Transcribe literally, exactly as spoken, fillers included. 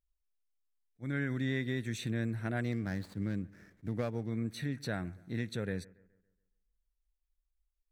오늘 우리에게 주시는 하나님 말씀은 누가복음 칠 장 일 절에서